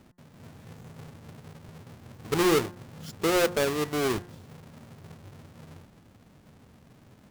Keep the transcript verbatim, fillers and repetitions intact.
Блин, что-нибудь!